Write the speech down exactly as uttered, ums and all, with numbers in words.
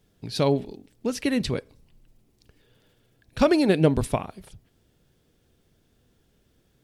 So let's get into it. Coming in at number five,